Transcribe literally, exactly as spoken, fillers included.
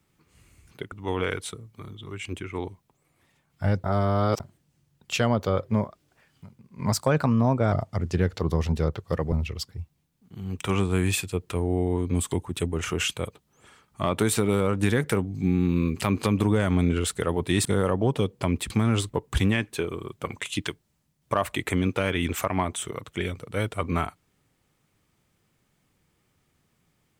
так добавляется. Это очень тяжело. А, это, а чем это... Ну, насколько много арт-директор должен делать такой работы менеджерской? Тоже зависит от того, насколько у тебя большой штат. А, то есть арт-директор, там, там другая менеджерская работа. Есть работа, там тип-менеджер, принять там, какие-то правки, комментарии, информацию от клиента. Да, это одна.